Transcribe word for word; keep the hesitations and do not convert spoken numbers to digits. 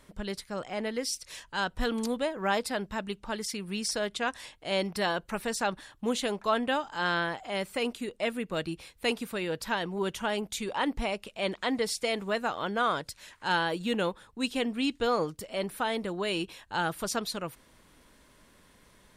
Political analyst, uh, Pearl Ncube, writer and public policy researcher, and uh, Professor Musha Nkondo. Uh, uh, thank you, everybody. Thank you for your time. We were trying to unpack and understand whether or not, uh, you know, we can rebuild and find a way uh, for some sort of